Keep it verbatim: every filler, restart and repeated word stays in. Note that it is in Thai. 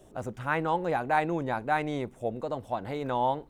แต่สุดท้ายน้องก็อยากได้นู่นอยากได้นี่ผมก็ต้องผ่อนให้น้อง